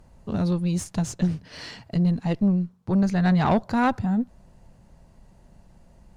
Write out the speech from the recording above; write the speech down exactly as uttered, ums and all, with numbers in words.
Also wie es das in, in den alten Bundesländern ja auch gab, ja.